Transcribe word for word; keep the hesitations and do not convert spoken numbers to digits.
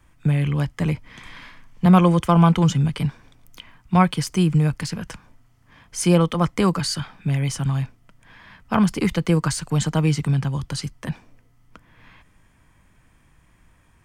Mary luetteli. Nämä luvut varmaan tunsimmekin. Mark ja Steve nyökkäsivät. Sielut ovat tiukassa, Mary sanoi. Varmasti yhtä tiukassa kuin sata viisikymmentä vuotta sitten.